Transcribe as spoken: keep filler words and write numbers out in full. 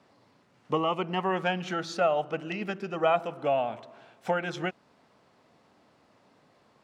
Beloved, never avenge yourself, but leave it to the wrath of God. For it is written,